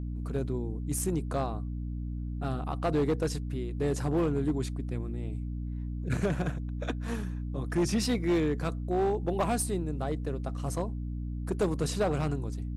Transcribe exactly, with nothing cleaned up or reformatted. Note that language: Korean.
그래도 있으니까, 아, 아까도 얘기했다시피 내 자본을 늘리고 싶기 때문에 어, 그 지식을 갖고 뭔가 할 수 있는 나이대로 딱 가서 그때부터 시작을 하는 거지.